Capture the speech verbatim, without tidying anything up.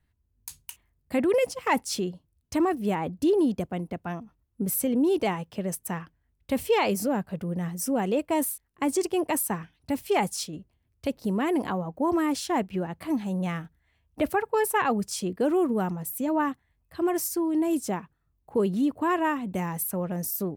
Kaduna jiha ce ta mabiya addini daban-daban, Musulmi da Kirista. Tafiya zuwa Kaduna zuwa Legas a jirgin ƙasa tafiya ce ta kimanin awa goma sha biyu a kan hanya. Da farko za a wuce garuruwa masu yawa kamar su Niger, Kogi, Kwara da sauransu.